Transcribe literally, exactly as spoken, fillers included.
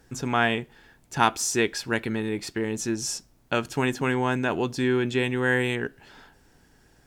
to my top six recommended experiences of twenty twenty-one that we'll do in January.